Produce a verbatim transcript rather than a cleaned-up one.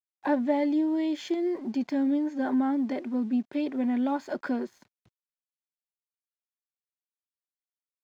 A valuation determines the amount that will be paid when a loss occurs.